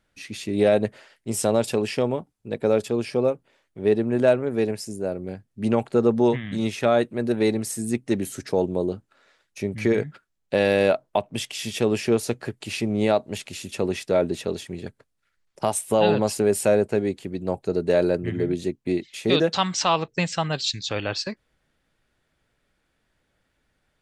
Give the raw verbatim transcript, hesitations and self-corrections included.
üç kişi yani insanlar çalışıyor mu? Ne kadar çalışıyorlar? Verimliler mi, verimsizler mi? Bir noktada bu Hmm. inşa etmede verimsizlik de bir suç olmalı. Hı Çünkü hı. e, altmış kişi çalışıyorsa kırk kişi niye altmış kişi çalıştığı halde çalışmayacak? Hasta Evet. olması vesaire tabii ki bir noktada Hı hı. değerlendirilebilecek bir şey Yo, de. tam sağlıklı insanlar için söylersek.